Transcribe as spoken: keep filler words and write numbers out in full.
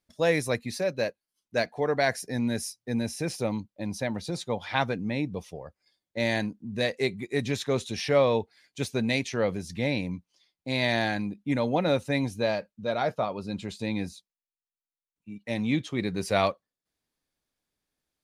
plays, like you said, that that quarterbacks in this in this system in San Francisco haven't made before. And that it it just goes to show just the nature of his game. And, you know, one of the things that that I thought was interesting is, and you tweeted this out,